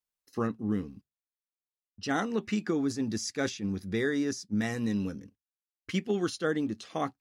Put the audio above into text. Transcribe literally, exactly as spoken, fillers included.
front room. John Lepico was in discussion with various men and women. People were starting to talk